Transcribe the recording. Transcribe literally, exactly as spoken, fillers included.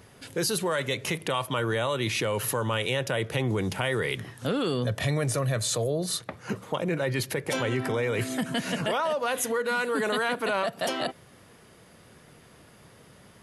This is where I get kicked off my reality show for my anti-penguin tirade. Ooh. The penguins don't have souls? Why did I just pick up my ukulele? Well, that's we're done. We're going to wrap it up.